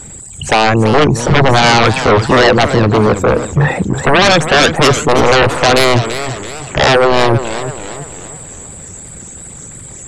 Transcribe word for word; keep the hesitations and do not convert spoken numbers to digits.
song, and we sing around, which was really had nothing to do with it. The lyrics started tasting a little funny, and